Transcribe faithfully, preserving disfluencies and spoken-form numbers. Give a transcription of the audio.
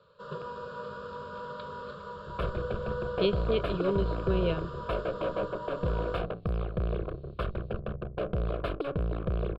Песня «Юность моя».